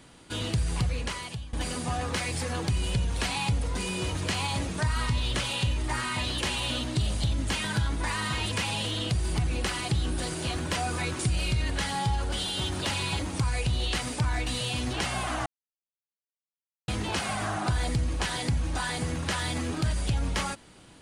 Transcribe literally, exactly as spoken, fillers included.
Everybody's looking forward to the weekend, weekend, Friday, Friday, getting down on Friday. Everybody's looking forward to the weekend, partying, partying, yeah. Fun, fun, fun, fun, looking forward.